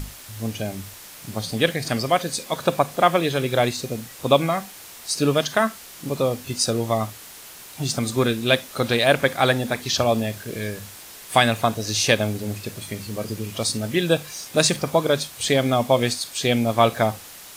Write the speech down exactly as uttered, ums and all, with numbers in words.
Włączyłem właśnie gierkę, chciałem zobaczyć. Octopath Travel, jeżeli graliście, to podobna stylóweczka, bo to pikselowa, gdzieś tam z góry lekko J R P G, ale nie taki szalony jak yy, Final Fantasy siedem, gdzie musicie poświęcić bardzo dużo czasu na buildy. Da się w to pograć, przyjemna opowieść, przyjemna walka